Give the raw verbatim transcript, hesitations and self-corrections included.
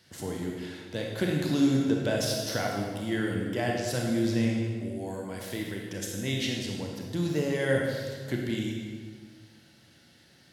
for you that could include the best travel gear and gadgets I'm using, or my favorite destinations and what to do there. Could be